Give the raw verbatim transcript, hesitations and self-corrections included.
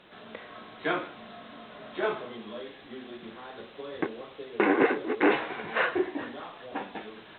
Jump. Jump. I mean, life usually behind the play, and one thing